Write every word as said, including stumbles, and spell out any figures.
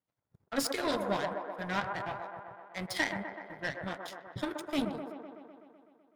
On a scale of one, for not at all, and ten, for very much, how much pain do you feel?